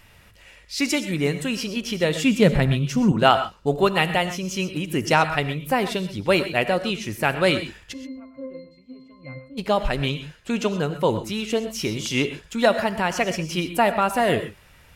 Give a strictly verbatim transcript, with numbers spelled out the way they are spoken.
世界羽联最新一期的世界排名出炉了，我国男单新星李梓嘉排名再升一位，来到第十三位。这是他个人职业生涯最高排名，最终能否跻身前十，就要看他下个星期在巴塞尔